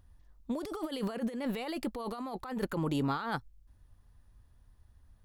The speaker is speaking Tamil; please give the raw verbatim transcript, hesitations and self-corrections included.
முதுகுவலி வருதுன்னு வேலைக்கு போகாம உட்கார்ந்திருக்க முடியுமா?